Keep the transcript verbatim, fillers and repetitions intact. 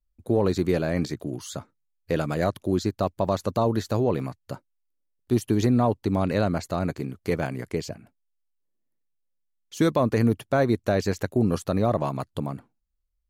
Kuolisi vielä ensi kuussa. Elämä jatkuisi tappavasta taudista huolimatta. Pystyisin nauttimaan elämästä ainakin kevään ja kesän. Syöpä on tehnyt päivittäisestä kunnostani arvaamattoman.